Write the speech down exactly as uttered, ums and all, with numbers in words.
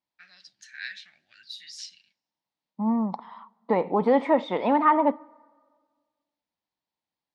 霸道总裁上我的剧情。嗯，对，我觉得确实，因为他那个